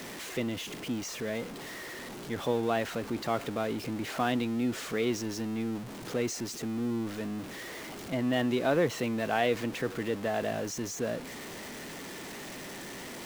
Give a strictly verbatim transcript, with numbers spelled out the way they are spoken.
finished piece, right? Your whole life, like we talked about, you can be finding new phrases and new places to move. And and then the other thing that I've interpreted that as is that